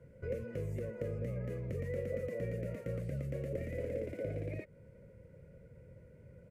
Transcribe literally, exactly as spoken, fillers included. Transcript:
Ladies and gentlemen, the performance.